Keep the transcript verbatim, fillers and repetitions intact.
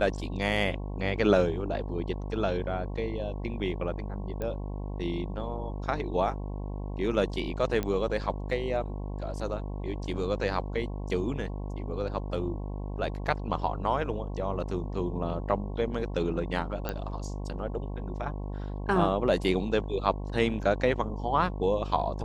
là chị nghe nghe cái lời với lại vừa dịch cái lời ra cái uh, tiếng Việt hoặc là tiếng Anh gì đó thì nó khá hiệu quả. Kiểu là chị có thể vừa có thể học cái um, gọi sao ta, kiểu chị vừa có thể học cái chữ này, chị vừa có thể học từ lại cái cách mà họ nói luôn á, do là thường thường là trong cái mấy cái từ lời nhạc á thì họ sẽ nói đúng cái ngữ pháp. Ờ. Ờ, với lại chị cũng có thể vừa học thêm cả cái văn hóa của họ